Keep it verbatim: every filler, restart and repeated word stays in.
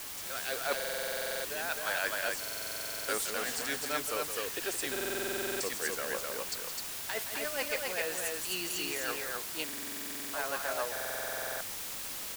I, I, that, I, I, I, I was trying to do for them, so it just seemed so crazy how it went to. I feel like it was easier, you know, a while ago.